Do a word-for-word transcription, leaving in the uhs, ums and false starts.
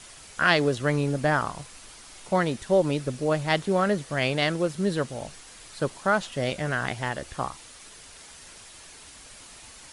I was ringing the bell. Corny told me the boy had you on his brain and was miserable, so Crossjay and I had a talk.